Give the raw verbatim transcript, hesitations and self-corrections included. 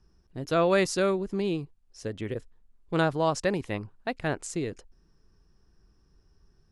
"It's always so with me," said Judith. "When I've lost anything, I can't see it."